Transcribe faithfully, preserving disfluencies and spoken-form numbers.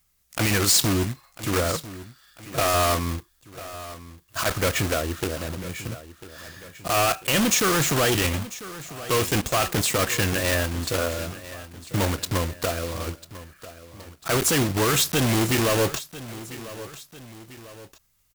I mean, it was smooth throughout. Um, high production value for that animation. Uh, amateurish writing, both in plot construction and uh, moment-to-moment dialogue. I would say worse than movie level.